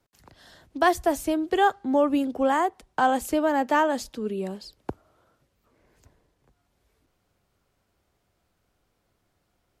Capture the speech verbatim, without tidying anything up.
Va estar sempre molt vinculat a la seva natal Astúries.